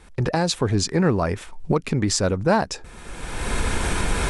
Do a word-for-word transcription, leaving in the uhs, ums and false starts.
And as for his inner life, what can be said of that?